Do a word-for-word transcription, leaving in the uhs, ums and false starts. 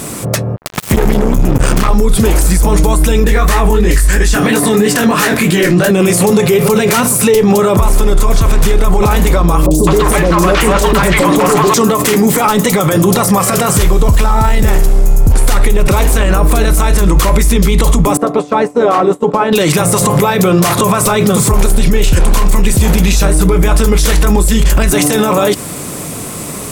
Vier Minuten, Mammutmix, die Spongebob-Slang, Digga, war wohl nix. Ich hab mir das noch nicht einmal halb gegeben. Deine nächste Runde geht wohl dein ganzes Leben. Oder was für eine Tortschaft wird dir da wohl ein, Digga, machen? So geht's aber nicht. Und auf dem Move für ein, Digga, wenn du das machst, halt das Ego doch kleine. Stuck in der dreizehn, Abfall der Zeiten. Du copyst den Beat, doch du Bastard bist scheiße. Alles so peinlich, lass das doch bleiben, mach doch was eigenes. Du frontest nicht mich, du konfrontierst die, die die Scheiße bewerten mit schlechter Musik. Ein sechzehner reicht.